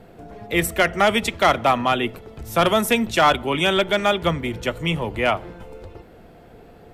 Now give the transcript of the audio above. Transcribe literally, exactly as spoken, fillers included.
इस घटना विच घर दा मालिक सरवन सिंह चार गोलियां लगन नाल गंभीर जख्मी हो गया।